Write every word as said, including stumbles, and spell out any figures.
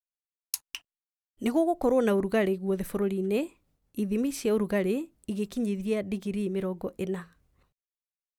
Nĩgũgũkorwo na ũrugarĩ guothe bũrũri-inĩ, ithimi cia ũrugarĩ igĩkinyĩria digirii mĩrongo ĩna.